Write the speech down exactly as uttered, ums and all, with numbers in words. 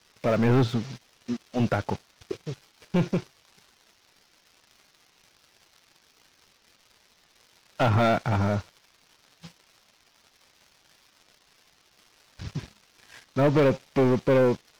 Para mí eso es un taco. Ajá, ajá. No, pero, pero, pero